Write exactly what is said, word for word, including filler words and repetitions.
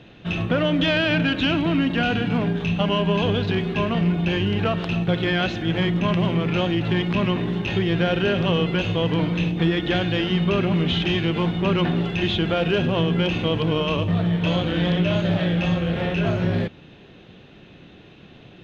برم گرد جهان گردم هوا بازی کنم پیدا تا که اسبیه کنم راهی ته کنم توی دره ها بخوابم پی گله ای برم شیر بخورم پیش بره ها بخوابم.